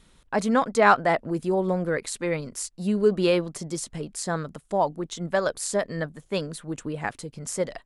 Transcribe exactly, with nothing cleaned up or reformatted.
I do not doubt that, with your longer experience, you will be able to dissipate some of the fog which envelops certain of the things which we have to consider.